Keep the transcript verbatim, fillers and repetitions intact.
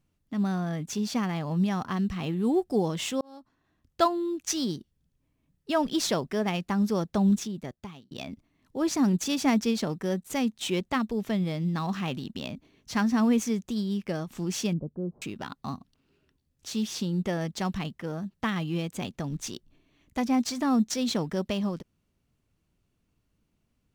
那么接下来我们要安排，如果说冬季用一首歌来当做冬季的代言，我想接下来这首歌在绝大部分人脑海里面常常会是第一个浮现的歌曲吧。哦，齐秦的招牌歌《大约在冬季》，大家知道这首歌背后的